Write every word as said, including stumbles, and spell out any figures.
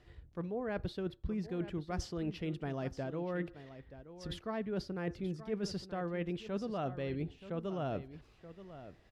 For more episodes, please go to wrestling change my life dot org. Subscribe to us on iTunes, give us a star rating, show the love, baby. Show the love.